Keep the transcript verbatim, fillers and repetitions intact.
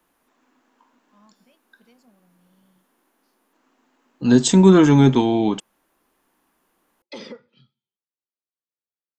아, 그래? 그래서 그러니. 내 친구들 중에도